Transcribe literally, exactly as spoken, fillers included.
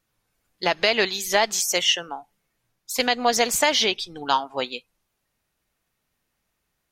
La belle Lisa dit sèchement: — C'est mademoiselle Saget qui nous l'a envoyé.